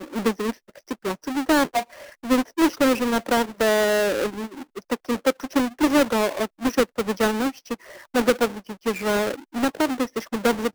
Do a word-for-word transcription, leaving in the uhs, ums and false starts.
wyzwisk cyklących zabaw, więc myślę, że naprawdę takim poczuciem dużego, dużej odpowiedzialności mogę powiedzieć, że naprawdę jesteśmy dobrze